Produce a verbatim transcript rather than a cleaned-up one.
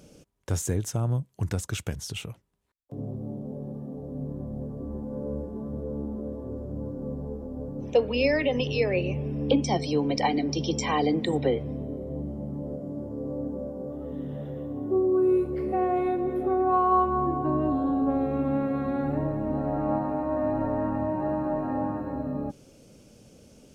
Das Seltsame und das Gespenstische. The Weird and the Eerie. Interview mit einem digitalen Double.